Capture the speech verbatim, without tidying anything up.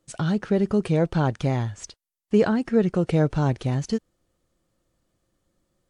iCritical Care Podcast. The iCritical Care Podcast is